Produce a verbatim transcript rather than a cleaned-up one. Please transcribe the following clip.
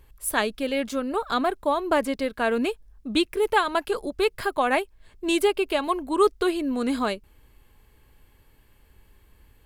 সাইকেলের জন্য আমার কম বাজেটের কারণে বিক্রেতা আমাকে উপেক্ষা করায় নিজেকে কেমন গুরুত্বহীন মনে হয়।